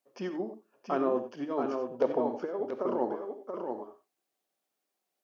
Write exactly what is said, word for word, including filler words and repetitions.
Tibu en el triomf de Pompeu a Roma.